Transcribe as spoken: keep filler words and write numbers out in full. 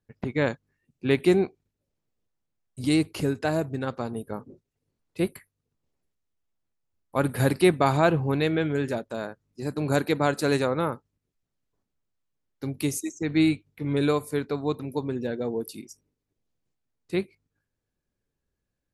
ठीक है, लेकिन ये खिलता है बिना पानी का। ठीक। और घर के बाहर होने में मिल जाता है, जैसे तुम घर के बाहर चले जाओ ना, तुम किसी से भी मिलो फिर तो वो तुमको मिल जाएगा वो चीज। ठीक।